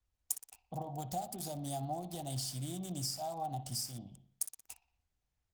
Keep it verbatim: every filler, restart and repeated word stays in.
Robo tatu za mia moja na ishirini ni sawa na tisini.